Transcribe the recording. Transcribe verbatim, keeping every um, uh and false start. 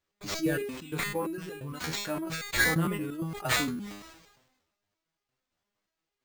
y los bordes de algunas escamas son a menudo azules.